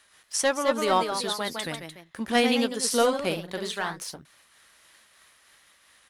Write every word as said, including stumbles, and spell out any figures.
Several of the officers went to him, complaining of the slow payment of his ransom.